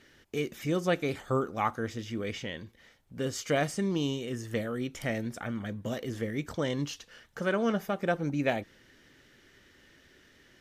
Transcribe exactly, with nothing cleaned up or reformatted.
It feels like a Hurt Locker situation. The stress in me is very tense. I'm, my butt is very clenched because I don't want to fuck it up and be that.